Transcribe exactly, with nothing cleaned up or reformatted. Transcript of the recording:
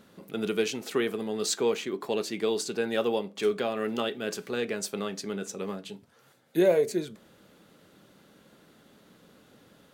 in the division. Three of them on the score sheet were quality goals today, and the other one, Joe Garner, a nightmare to play against for ninety minutes, I'd imagine. Yeah, it is.